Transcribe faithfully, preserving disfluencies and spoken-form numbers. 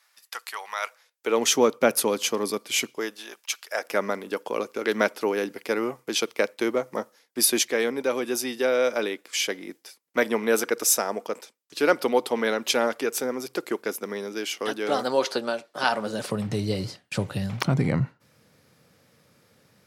tök jó, mert például most volt Petzold sorozat, és akkor így csak el kell menni gyakorlatilag, egy metró jegybe kerül, vagyis hát kettőbe, mert vissza is kell jönni, de hogy ez így elég segít megnyomni ezeket a számokat. Úgyhogy nem tudom, otthon miért nem csinálnak ilyet, szerintem ez egy tök jó kezdeményezés. Hát hogy pláne most, hogy már háromezer forint egy jegy sok helyen. Hát igen.